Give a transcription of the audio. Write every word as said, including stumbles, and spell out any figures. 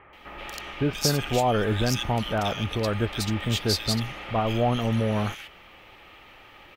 This finished water is then pumped out into our distribution system by one or more